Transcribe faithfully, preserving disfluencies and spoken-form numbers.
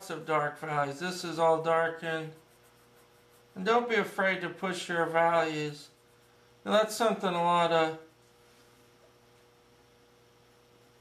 of dark values. This is all darkened. And don't be afraid to push your values. Now that's something a lot of